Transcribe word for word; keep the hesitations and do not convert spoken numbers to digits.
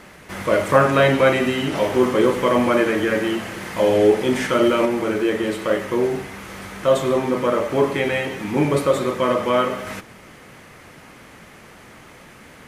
front line बानी दी और toll पे फॉर्म बानी लगिया दी और इंशाल्लाह मुंग बदे अगेंस्ट फाइट को तासु जम द पर पोर्ट के ने मुंग बस्ता सु द पर बार